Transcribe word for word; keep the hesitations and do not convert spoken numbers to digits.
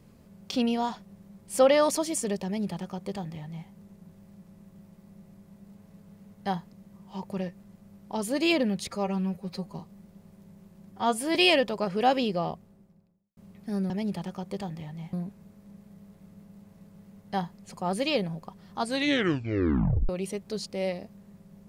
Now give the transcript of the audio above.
君はそれを阻止するために戦ってたんだよね。あ、あ、これアズリエルの力のことか。アズリエルとかフラビーがあのために戦ってたんだよね。うん、あ、そっか、アズリエルの方か。アズリエルをリセットして